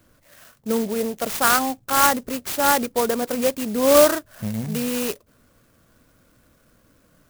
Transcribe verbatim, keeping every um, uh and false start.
nungguin tersangka diperiksa di Polda Metro Jaya, tidur hmm. di